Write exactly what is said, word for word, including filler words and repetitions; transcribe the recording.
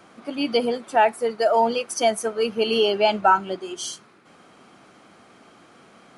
Typically, the hill tracts are the only extensively hilly area in Bangladesh.